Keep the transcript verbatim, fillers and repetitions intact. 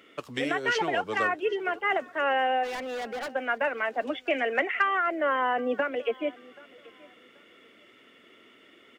المطالب هذه المطالب يعني بغض النظر معناتها مش كان المنحة عن نظام الأساس